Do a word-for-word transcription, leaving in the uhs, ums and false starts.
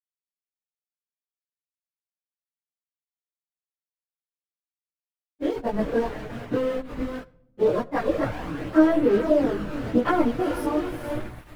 日本的歌，嗯，我想一想，关于这个一二倍速。